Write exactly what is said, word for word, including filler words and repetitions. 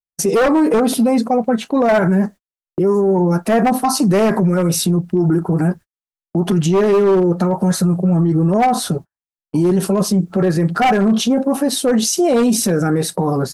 Eu, eu estudei em escola particular, né? Eu até não faço ideia como é o ensino público, né? Outro dia eu estava conversando com um amigo nosso e ele falou assim, por exemplo, cara, eu não tinha professor de ciências na minha escola.